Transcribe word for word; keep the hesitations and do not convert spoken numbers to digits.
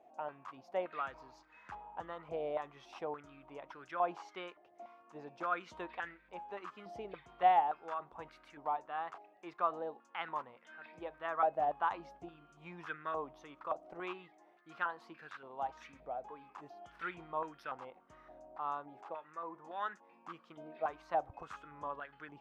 and the stabilizers. And then here I'm just showing you the actual joystick. There's a joystick, and if the, you can see in the, there, what I'm pointing to right there, it's got a little M on it. Yep, there, right there. That is the user mode. So you've got three. You can't see because of the light's too bright, but you, there's three modes on it. Um, you've got mode one. You can like set up a custom mode, like really